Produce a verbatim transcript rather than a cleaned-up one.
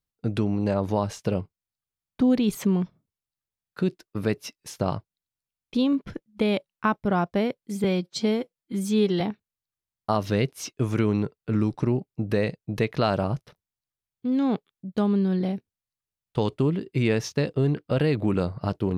dumneavoastră? Turism. Cât veți sta? Timp de aproape zece zile. Aveți vreun lucru de declarat? Nu, domnule. Totul este în regulă atunci.